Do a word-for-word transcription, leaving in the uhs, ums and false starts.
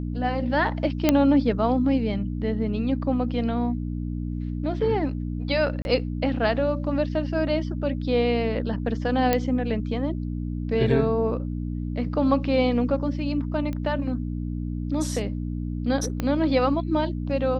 La verdad es que no nos llevamos muy bien. Desde niños como que no, no sé, yo eh, es raro conversar sobre eso porque las personas a veces no lo entienden, Ujú. pero es como que nunca conseguimos conectarnos. No sé, no, no nos llevamos mal, pero